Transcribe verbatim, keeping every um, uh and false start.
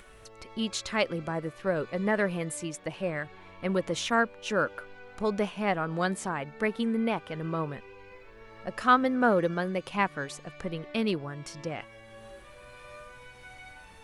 each tightly by the throat. Another hand seized the hair, and with a sharp jerk, pulled the head on one side, breaking the neck in a moment. A common mode among the Kaffirs of putting anyone to death.